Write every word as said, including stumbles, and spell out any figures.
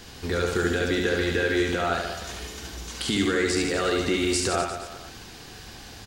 Go through w w w dot q razy leds dot com